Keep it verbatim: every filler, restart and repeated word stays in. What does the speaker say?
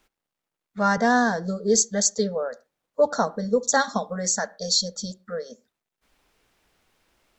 วาดา ลูอิส และสตีเวิร์ตพวกเขาเป็นลูกจ้างของบริษัทเอเชียทีค บรีด